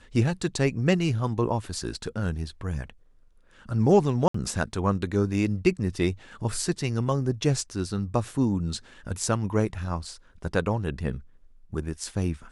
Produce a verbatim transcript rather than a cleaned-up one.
he had to take many humble offices to earn his bread, and more than once had to undergo the indignity of sitting among the jesters and buffoons at some great house that had honoured him with its favour.